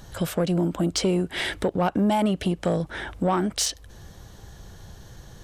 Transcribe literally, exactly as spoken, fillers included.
forty-one point two, but what many people want